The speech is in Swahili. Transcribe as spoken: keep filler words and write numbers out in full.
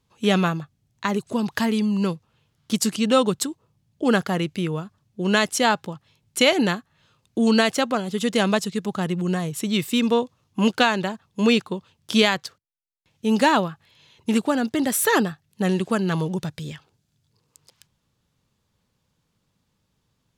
ya mama alikuwa mkali mno. Kitu kidogo tu unakaripiwa, unachapwa. Tena unachapwa na chochote ambacho kipo karibu naye. Sijui fimbo, mkanda, mwiko, kiatu. Ingawa nilikuwa nampenda sana na nilikuwa ninamwogopa pia.